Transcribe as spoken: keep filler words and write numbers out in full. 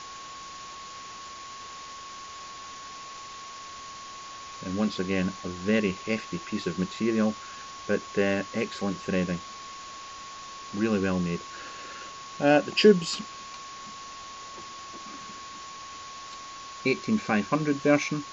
And once again, a very hefty piece of material, but uh, excellent threading. Really well made. Uh, the tubes, eighteen five hundred version.